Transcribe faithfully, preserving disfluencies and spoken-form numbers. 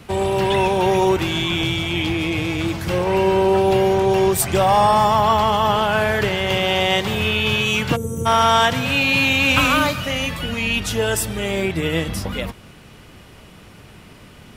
Holy Coast Guard, anybody? I think we just made it. Okay.